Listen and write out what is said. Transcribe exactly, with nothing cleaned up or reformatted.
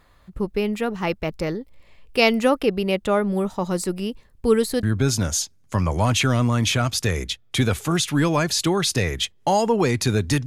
ভূপেন্দ্ৰ ভাই পেটেল, কেন্দ্ৰ কেবিনেটৰ মোৰ সহযোগী পুৰুষোত্তম your business from the launch your online shop stage to the first real life store stage all the way to the